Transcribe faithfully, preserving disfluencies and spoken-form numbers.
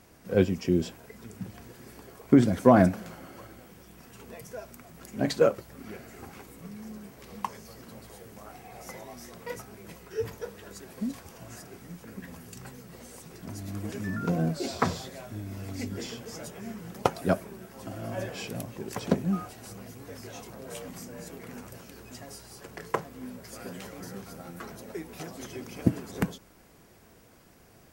As you choose. Who's next? Brian. Next up. Next up. This. And, yep. I shall give it to you.